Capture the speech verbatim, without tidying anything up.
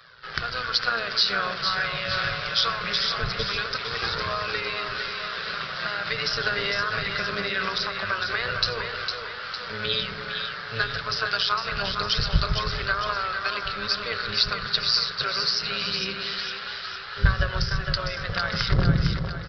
Потому что темная, sono dispositivi intellettuali, vedi da je Amerika dominirala u svakom elementu. Mi ne treba sad da žalimo, došli smo do polufinala, veliki uspjeh, ništa, ćemo se sutra Rusiji i nadamo se toj medalji.